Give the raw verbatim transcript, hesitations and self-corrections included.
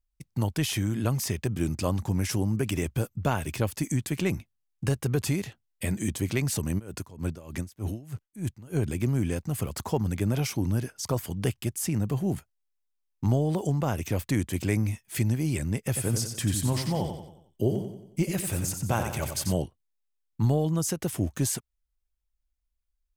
I nitten åttisju lanserte Brundtland-kommisjonen begrepet bærekraftig utvikling. Dette betyr en utvikling som imøtekommer dagens behov uten å ødelegge mulighetene for at kommende generasjoner skal få dekket sine behov. Målet om bærekraftig utvikling finner vi igjen i F N's tusenårsmål og i F N's bærekraftsmål. Målene setter fokus